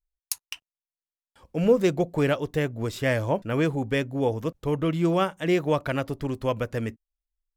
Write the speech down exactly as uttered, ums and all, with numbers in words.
Umuthi ngukwira ute nguo cia heho na wihumbe nguo huthu tondu riua rigwakana tuturu twambate miti.